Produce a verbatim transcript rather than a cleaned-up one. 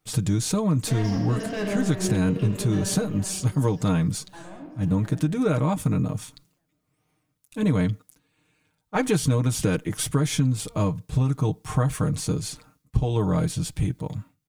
to do so and to work Kyrgyzstan into a sentence several times. I don't get to do that often enough. Anyway, I've just noticed that expressions of political preferences polarizes people.